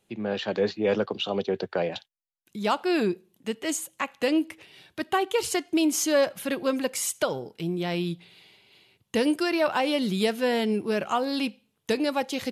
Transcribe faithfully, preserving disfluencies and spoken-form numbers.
Imersha, dit is heerlik om saam met jou te kuier. Jaco, dit is, ek dink, baie keer sit mense so vir 'n oomblik stil en jy dink oor jou eie lewe en oor al die dinge wat jy